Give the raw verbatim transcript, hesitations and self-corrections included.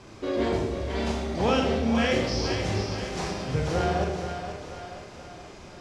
What makes the grass